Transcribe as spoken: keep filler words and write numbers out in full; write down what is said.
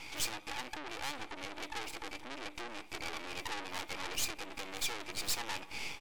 Sanoin, että hän kuuli aina, kun me juuri koistivat, että millä tunnettiin, meillä koulun aikana ollut siitä, miten me soitin sen saman